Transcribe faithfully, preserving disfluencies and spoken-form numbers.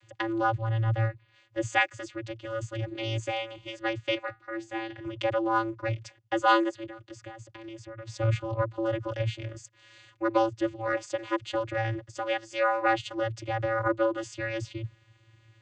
and love one another. The sex is ridiculously amazing. He's my favorite person, and we get along great, as long as we don't discuss any sort of social or political issues. We're both divorced and have children, so we have zero rush to live together or build a serious future.